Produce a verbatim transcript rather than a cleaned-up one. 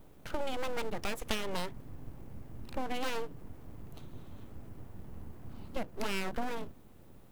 พรุ่งนี้มันมันหยุดราชการนะรู้หรือยังหยุดยาวด้วย